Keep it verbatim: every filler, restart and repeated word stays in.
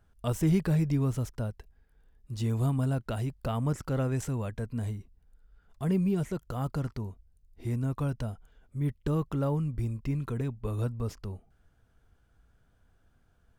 असेही काही दिवस असतात जेव्हा मला काही कामच करावेसं वाटत नाही आणि मी असं का करतो हे न कळता मी टक लावून भिंतींकडे बघत बसतो.